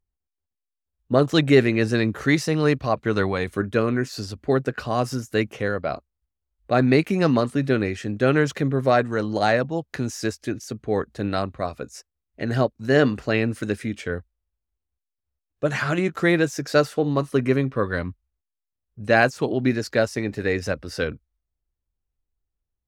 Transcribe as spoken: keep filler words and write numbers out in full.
Monthly giving is an increasingly popular way for donors to support the causes they care about. By making a monthly donation, donors can provide reliable, consistent support to nonprofits and help them plan for the future. But how do you create a successful monthly giving program? That's what we'll be discussing in today's episode.